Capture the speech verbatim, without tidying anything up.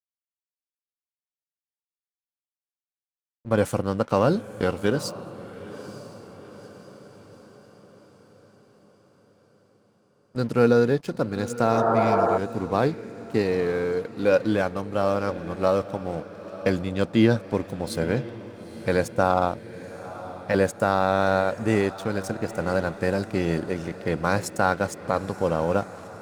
María Fernanda Cabal, ¿te refieres? Dentro de la derecha también está Miguel Uribe Turbay, que le, le han nombrado en algunos lados como el niño tía por cómo se ve. Él está, él está, de hecho, él es el que está en la delantera, el que, el que más está gastando por ahora